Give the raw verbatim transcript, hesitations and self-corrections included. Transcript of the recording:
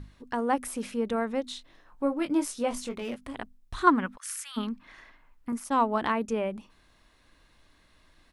Alexei Fyodorovich, were witness yesterday of that abominable scene, and saw what I did.